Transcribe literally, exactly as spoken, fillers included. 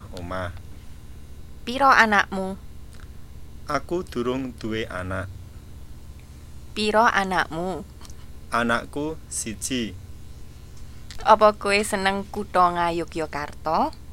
omah. Piro anakmu? Aku durung duwe anak. Piro anakmu? Anakku siji. Apa kowe seneng kutha Ngayogyakarta?